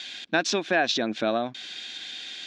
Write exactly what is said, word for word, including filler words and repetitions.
Not so fast, young fellow.